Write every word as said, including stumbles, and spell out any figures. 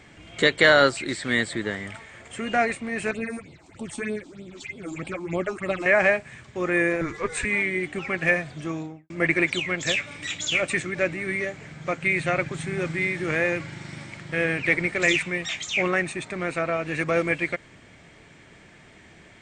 क्या क्या इसमें सुविधाएं हैं? सुविधा इसमें सर कुछ मतलब मॉडल थोड़ा नया है और अच्छी इक्विपमेंट है, जो मेडिकल इक्विपमेंट है, अच्छी सुविधा दी हुई है। बाकी सारा कुछ अभी जो है टेक्निकल है, इसमें ऑनलाइन सिस्टम है सारा, जैसे बायोमेट्रिक